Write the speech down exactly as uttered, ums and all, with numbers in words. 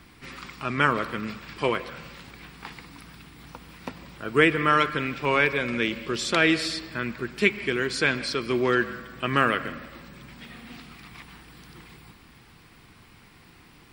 American poet. A great American poet in the precise and particular sense of the word American.